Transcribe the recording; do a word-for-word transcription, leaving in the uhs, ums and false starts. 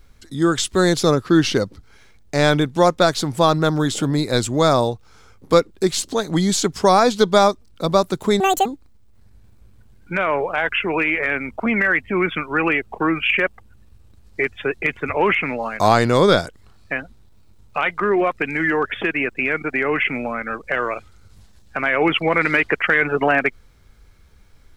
your experience on a cruise ship, and it brought back some fond memories for me as well. But explain, were you surprised about, about the Queen Mary two? No, actually, and Queen Mary two isn't really a cruise ship. It's a, it's an ocean liner. I know that. And I grew up in New York City at the end of the ocean liner era, and I always wanted to make a transatlantic